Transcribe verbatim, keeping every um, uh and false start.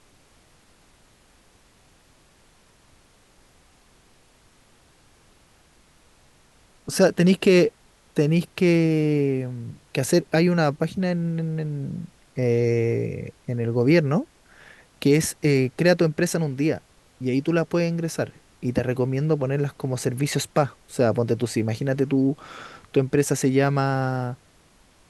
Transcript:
O sea, tenéis que, tenéis que, que hacer, hay una página en, en, en, eh, en el gobierno que es eh, crea tu empresa en un día y ahí tú la puedes ingresar y te recomiendo ponerlas como servicio spa. O sea, ponte tú, si imagínate tú, tu empresa se llama